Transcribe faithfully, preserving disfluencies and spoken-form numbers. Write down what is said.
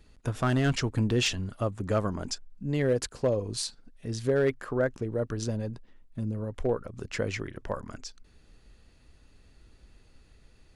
The financial condition of the government near its close is very correctly represented in the report of the Treasury Department.